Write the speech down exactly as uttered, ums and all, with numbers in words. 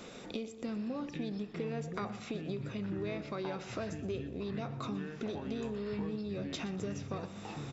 is the most ridiculous outfit you can wear for your first date without completely ruining your chances for